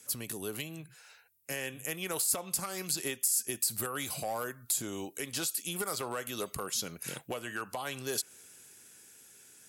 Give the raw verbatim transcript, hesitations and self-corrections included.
to make a living. And, and, you know, sometimes it's, it's very hard to, and just even as a regular person, yeah. whether you're buying this